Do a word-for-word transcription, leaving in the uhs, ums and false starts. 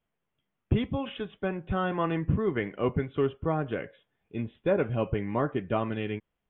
People should spend time on improving open source projects instead of helping market-dominating